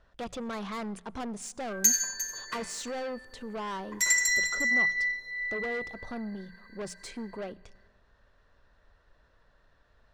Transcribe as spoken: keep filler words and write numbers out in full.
Getting my hands upon the stone, I strove to rise, but could not. The weight upon me was too great.